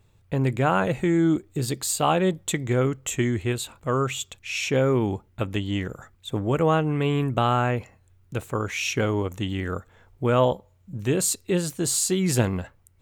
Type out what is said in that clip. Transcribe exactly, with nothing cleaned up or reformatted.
and the guy who is excited to go to his first show of the year. So what do I mean by the first show of the year? Well, this is the season